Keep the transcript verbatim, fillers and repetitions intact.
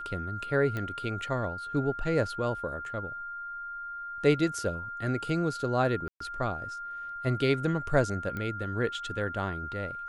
him and carry him to King Charles, who will pay us well for our trouble." They did so, and the king was delighted with his prize, and gave them a present that made them rich to their dying day.